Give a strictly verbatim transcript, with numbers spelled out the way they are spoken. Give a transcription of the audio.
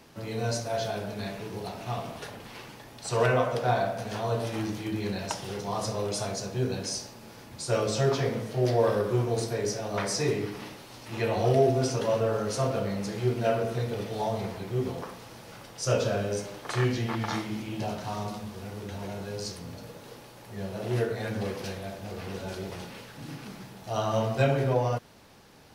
D N S admin at google dot com. So right off the bat, and I like to use Vue D N S, but there's lots of other sites that do this. So searching for Google space L L C, you get a whole list of other subdomains that you would never think of belonging to Google, such as two G U G E dot com, whatever the hell that is, and, you know, that weird Android thing, I've never heard of that either. Um, then we go on